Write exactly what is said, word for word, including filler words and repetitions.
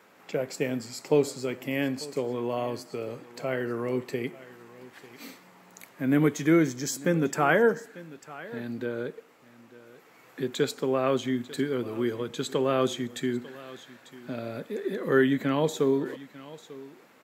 Jack stands as close as I can, still allows the tire to rotate. And then what you do is you just spin the tire, and uh, it just allows you to, or the wheel, it just allows you to, uh, or you can also